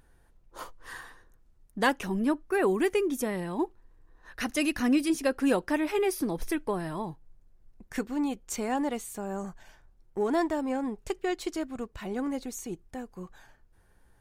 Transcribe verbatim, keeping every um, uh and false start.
나 경력 꽤 오래된 기자예요. 갑자기 강유진 씨가 그 역할을 해낼 순 없을 거예요. 그분이 제안을 했어요. 원한다면 특별 취재부로 발령 내줄 수 있다고.